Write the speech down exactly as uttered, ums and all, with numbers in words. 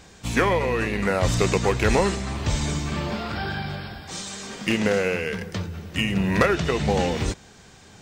Ποιο είναι αυτό το Pokémon? Είναι η Mercalmon.